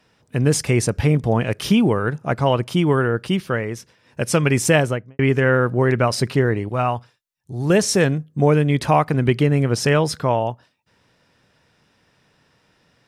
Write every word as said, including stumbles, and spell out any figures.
in this case, a pain point, a keyword. I call it a keyword or a key phrase that somebody says, like maybe they're worried about security. Well, listen more than you talk in the beginning of a sales call.